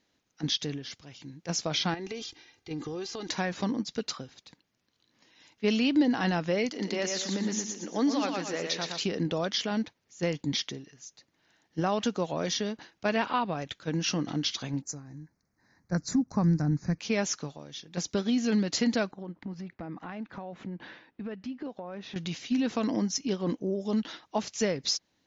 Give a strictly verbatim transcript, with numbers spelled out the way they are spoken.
anstelle sprechen, das wahrscheinlich den größeren Teil von uns betrifft. Wir leben in einer Welt, in der es zumindest in unserer Gesellschaft hier in Deutschland selten still ist. Laute Geräusche bei der Arbeit können schon anstrengend sein. Dazu kommen dann Verkehrsgeräusche, das Berieseln mit Hintergrundmusik beim Einkaufen, über die Geräusche, die viele von uns ihren Ohren oft selbst